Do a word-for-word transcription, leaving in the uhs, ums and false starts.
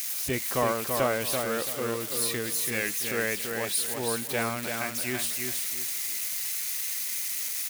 The car tires were old, so their tread was worn down and used.